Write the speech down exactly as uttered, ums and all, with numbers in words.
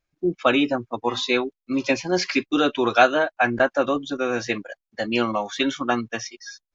Conferit en favor seu mitjançant escriptura atorgada en data dotze de desembre de mil nou-cents noranta-sis.